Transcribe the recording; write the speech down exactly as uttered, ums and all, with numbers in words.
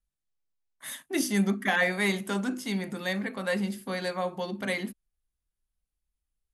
Bichinho do Caio, ele todo tímido. Lembra quando a gente foi levar o bolo pra ele?